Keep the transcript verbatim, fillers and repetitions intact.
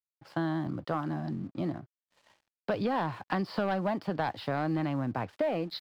and Madonna and, you know. But yeah, and so I went to that show and then I went backstage